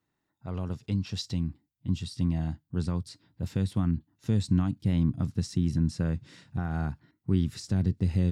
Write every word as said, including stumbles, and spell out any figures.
a lot of interesting interesting uh, results. The first one, first night game of the season. So uh, we've started to have